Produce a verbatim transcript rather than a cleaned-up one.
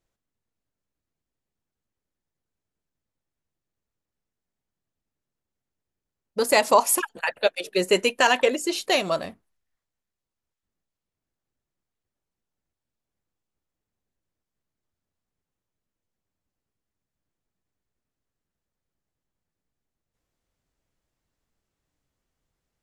Você é forçado, praticamente, porque você tem que estar naquele sistema, né?